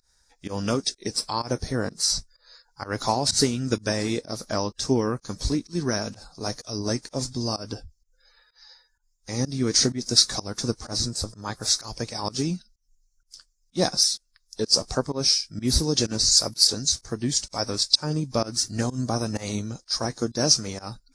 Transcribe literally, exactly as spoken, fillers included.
You'll note its odd appearance. I recall seeing the bay of El Tur completely red, like a lake of blood. And you attribute this color to the presence of microscopic algae? Yes. It's a purplish, mucilaginous substance produced by those tiny buds known by the name Trichodesmia